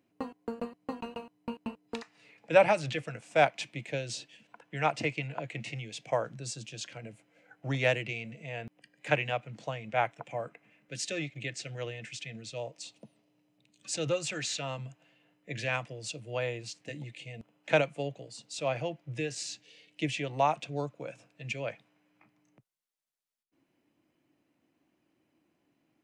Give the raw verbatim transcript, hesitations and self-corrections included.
But that has a different effect because you're not taking a continuous part. This is just kind of re-editing and cutting up and playing back the part. But still you can get some really interesting results. So those are some examples of ways that you can cut up vocals. So I hope this gives you a lot to work with. Enjoy.